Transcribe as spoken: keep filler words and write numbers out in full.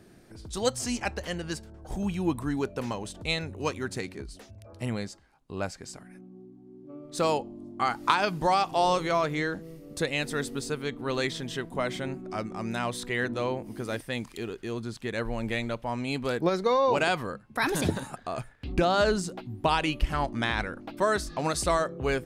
So let's see at the end of this who you agree with the most and what your take is. Anyways, let's get started. So all right, I've brought all of y'all here to answer a specific relationship question. I'm, I'm now scared though, because I think it'll, it'll just get everyone ganged up on me, but let's go. Whatever. Promising. uh, does body count matter? First, I want to start with